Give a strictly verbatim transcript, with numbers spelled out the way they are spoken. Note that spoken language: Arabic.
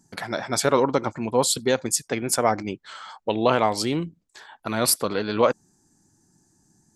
احنا احنا سعر الاوردر كان في المتوسط بيقف من ستة جنيه ل سبعة جنيه. والله العظيم. انا يا اسطى ال- الوقت